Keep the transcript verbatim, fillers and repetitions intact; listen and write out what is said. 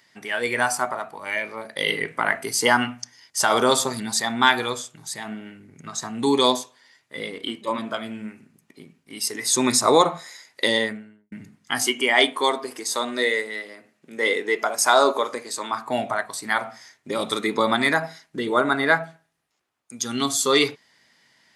cantidad de grasa para poder, eh, para que sean sabrosos y no sean magros, no sean, no sean duros eh, y tomen también y, y se les sume sabor. Eh, así que hay cortes que son de, de, de para asado, cortes que son más como para cocinar de otro tipo de manera. De igual manera, yo no soy